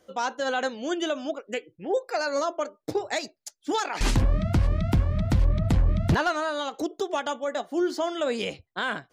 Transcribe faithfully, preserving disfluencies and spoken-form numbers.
பார்த்து விளையாட மூஞ்சில மூக்க மூக்கலெல்லாம் படு ஏய் சுவரா நல்லா நல்லா நல்லா குத்து பாட்டா போட்டு ஃபுல் சவுண்ட்ல வையே ஆ